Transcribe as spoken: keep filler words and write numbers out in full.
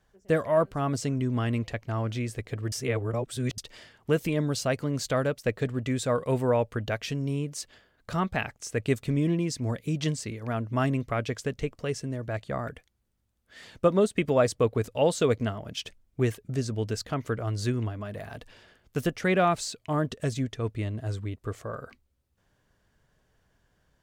There are promising new mining technologies that could reduce lithium recycling startups that could reduce our overall production needs, compacts that give communities more agency around mining projects that take place in their backyard. But most people I spoke with also acknowledged, with visible discomfort on Zoom I might add, that the trade-offs aren't as utopian as we'd prefer.